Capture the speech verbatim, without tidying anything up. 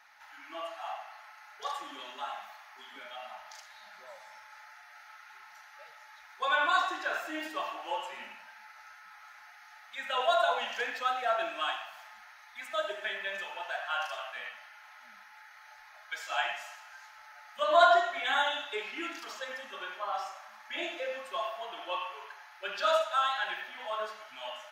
do not have. What in your life will you ever have? What my math teacher seems to have forgotten is that what I will eventually have in life is not dependent on what I had back then. Besides, the logic behind a huge percentage of the class being able to afford the workbook, but just I and a few others could not,